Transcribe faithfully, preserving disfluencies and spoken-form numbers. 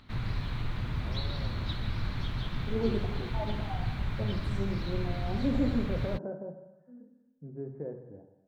如果你打开的话，跟你自己里面呢？嗯，这确实。